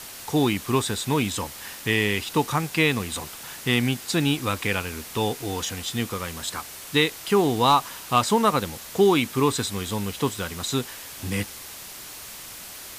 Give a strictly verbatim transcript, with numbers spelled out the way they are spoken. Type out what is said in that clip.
行為プロセスの依存、えー、人関係への依存と、えー、みっつに分けられると初日に伺いました。で今日はあその中でも行為プロセスの依存の一つでありますネッ